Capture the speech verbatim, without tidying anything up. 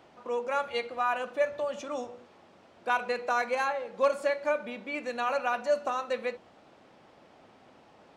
Programme एक बार फिर तो शुरू कर दिता गया है। गुरसिख बीबी दे नाल राजस्थान दे विच